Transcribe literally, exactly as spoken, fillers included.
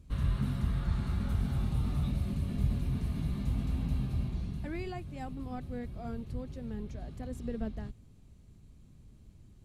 I really like the album artwork on Torture Mantra. Tell us a bit about that.